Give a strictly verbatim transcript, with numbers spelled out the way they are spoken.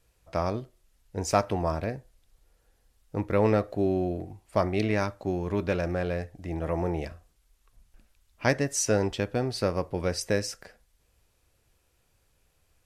natal, în satul mare, împreună cu familia, cu rudele mele din România. Haideți să începem să vă povestesc